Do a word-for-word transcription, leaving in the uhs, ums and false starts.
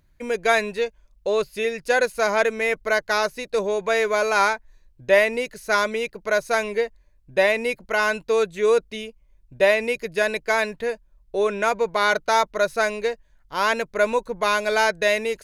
करीमगंज ओ सिलचर शहर में प्रकाशित होबयवला दैनिक सामयिक प्रसंग, दैनिक प्रांतोज्योति, दैनिक जनकंठ ओ नबबार्ता प्रसंग आन प्रमुख बांग्ला दैनिक